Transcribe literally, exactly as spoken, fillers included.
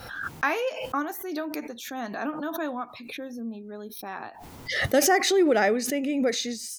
I honestly don't get the trend. I don't know if I want pictures of me really fat. That's actually what I was thinking, but she's